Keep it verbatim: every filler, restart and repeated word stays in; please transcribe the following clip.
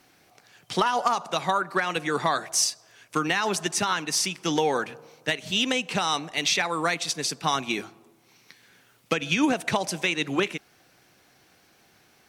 Plow up the hard ground of your hearts, for now is the time to seek the Lord, that he may come and shower righteousness upon you. But you have cultivated wickedness.